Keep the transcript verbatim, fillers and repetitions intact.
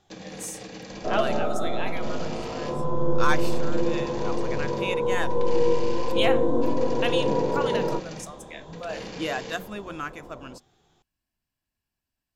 Alex, I was like, I got my money for this. I sure did. I was like, and I pay it again. Yeah. I mean, probably not Club Renaissance again, but... Yeah, definitely would not get Club Renaissance.